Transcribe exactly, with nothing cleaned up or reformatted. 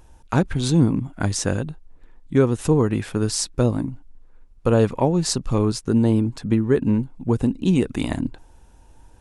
"I presume," I said, "you have authority for this spelling, but I have always supposed the name to be written with an E at the end."